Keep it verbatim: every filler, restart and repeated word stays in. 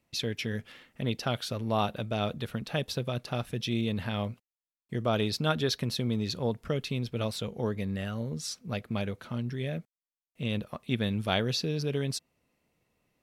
researcher, and he talks a lot about different types of autophagy and how your body's not just consuming these old proteins, but also organelles like mitochondria and even viruses that are in